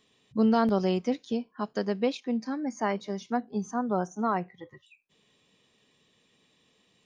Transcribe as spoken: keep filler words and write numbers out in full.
Bundan dolayıdır ki haftada beş gün tam mesai çalışmak insan doğasına aykırıdır.